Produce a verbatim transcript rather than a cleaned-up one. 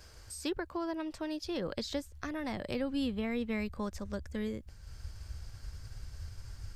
super cool that I'm twenty-two. It's just, I don't know, it'll be very, very cool to look through